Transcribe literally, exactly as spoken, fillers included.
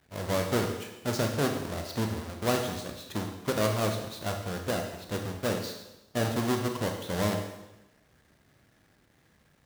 of our church has sent children last evening of righteousness to quit our houses after a death has taken place, and to leave the corpse alone.